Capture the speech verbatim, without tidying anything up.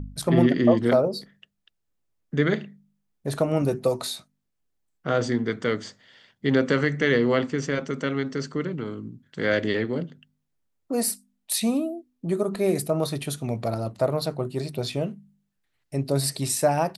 Es como un Y, y detox, lo- ¿sabes? dime. Es como un detox. Ah, sí, un detox. ¿Y no te afectaría igual que sea totalmente oscura? ¿No te daría igual? Pues sí, yo creo que estamos hechos como para adaptarnos a cualquier situación. Entonces quizá